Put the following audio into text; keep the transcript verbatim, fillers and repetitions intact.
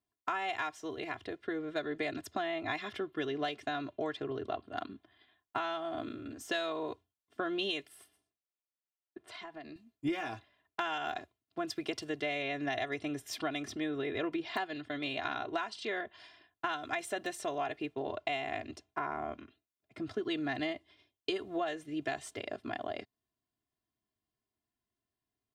I absolutely have to approve of every band that's playing. I have to really like them or totally love them. Um, so for me, it's it's heaven. Yeah. Uh, once we get to the day and that everything's running smoothly, it'll be heaven for me. Uh, last year, um, I said this to a lot of people, and um, I completely meant it. It was the best day of my life.